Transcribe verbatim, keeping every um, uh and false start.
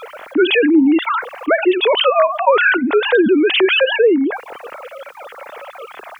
Monsieur le ministre, ma question sera proche de celle de Monsieur Chassaing.